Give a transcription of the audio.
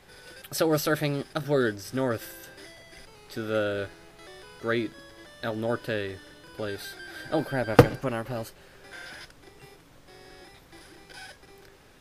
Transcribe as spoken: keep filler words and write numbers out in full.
So we're surfing upwards, north, to the great El Norte place. Oh crap, I forgot to put on our pals.